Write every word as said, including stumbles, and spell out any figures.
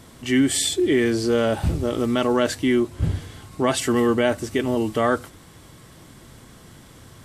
Juice is uh, the, the Metal Rescue rust remover bath is getting a little dark.